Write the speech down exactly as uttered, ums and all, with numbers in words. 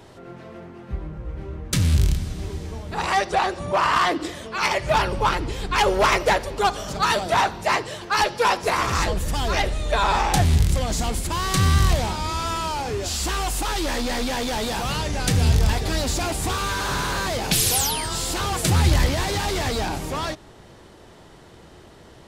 I don't want! I don't want! I want that to go! I don't that! I don't that! On fire! Flash on fire! Shout fire! Yeah, yeah, yeah, yeah! I can shout fire! Shout fire! Yeah, yeah, yeah, yeah!